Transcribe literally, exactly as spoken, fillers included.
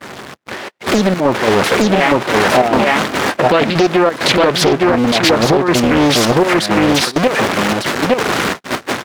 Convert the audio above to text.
even more prolific, even more prolific. Um, yeah. But you did direct two episodes on the horror series, horror series. That's pretty good.